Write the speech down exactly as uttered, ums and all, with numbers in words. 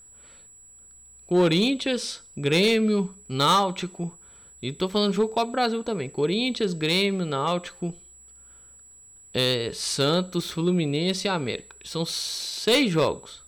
Corinthians, Grêmio, Náutico. E tô falando de jogo Copa Brasil também. Corinthians, Grêmio, Náutico, é, Santos, Fluminense e América. São seis jogos.